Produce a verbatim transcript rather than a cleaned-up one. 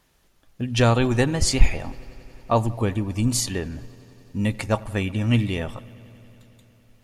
Lğar-iw d amasiḥi, aḍewwal-iw d ineslem, nekk d aqbayli i lliɣ.